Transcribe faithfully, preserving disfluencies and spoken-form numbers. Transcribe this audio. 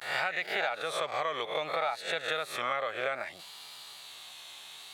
ଏହା ଦେଖି ରାଜସଭାର ଲୋକଙ୍କର ଆଶ୍ଚର୍ଯ୍ୟର ସୀମା ରହିଲା ନାହିଁ।